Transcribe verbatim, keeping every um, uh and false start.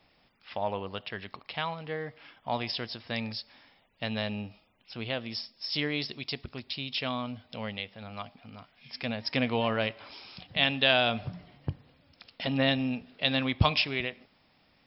follow a liturgical calendar, all these sorts of things. And then, so we have these series that we typically teach on. Don't worry, Nathan, I'm not, I'm not, it's gonna, it's gonna go all right. And, uh, and then, and then we punctuate it